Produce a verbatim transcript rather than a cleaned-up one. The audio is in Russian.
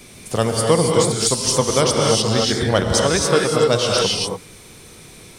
стороны в сторону, то есть, чтобы, чтобы, да, чтобы наши зрители понимали. Посмотреть стоит однозначно, чтобы